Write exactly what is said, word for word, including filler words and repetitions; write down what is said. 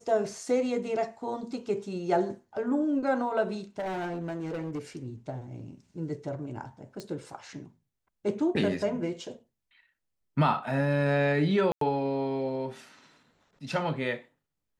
serie di racconti che ti all- allungano la vita in maniera indefinita e indeterminata. E questo è il fascino. E tu, per te, Sì, invece? ma eh, io diciamo che